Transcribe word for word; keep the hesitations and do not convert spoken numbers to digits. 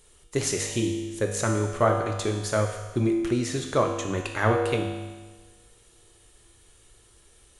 "This is he," said Samuel privately to himself, "whom it pleases God to make our king."